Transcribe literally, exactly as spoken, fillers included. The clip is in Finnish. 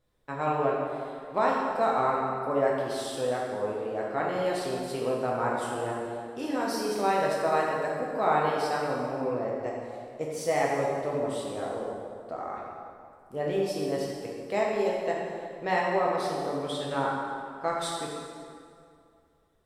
Mä haluan vaikka ankkoja, kissoja, koiria, kaneja, sintsiloita, marsuja. Ihan siis laidasta laidasta. Kukaan ei sano mulle, että et sä voit tommosia ottaa. Ja niin siinä sitten kävi, että mä huomasin tommosena kaksikymmentä